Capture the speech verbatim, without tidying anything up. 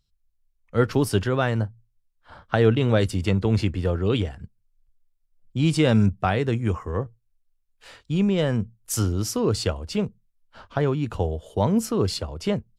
而除此之外呢，还有另外几件东西比较惹眼。一件白的玉盒，一面紫色小镜，还有一口黄色小剑